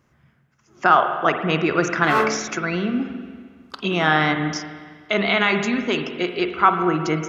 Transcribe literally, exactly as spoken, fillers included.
felt like maybe it was kind of extreme. And and, and I do think it, it probably did